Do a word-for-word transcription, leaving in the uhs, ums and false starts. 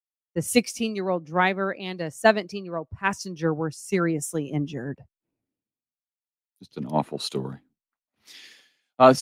The sixteen-year-old driver and a seventeen-year-old passenger were seriously injured. Just an awful story. Uh,